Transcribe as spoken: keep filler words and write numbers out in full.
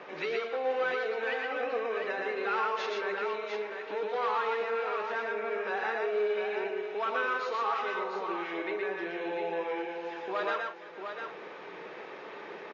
ذي قوة عند ذي العرش مكين مطاع ثم أمين وما صاحبكم بمجنون.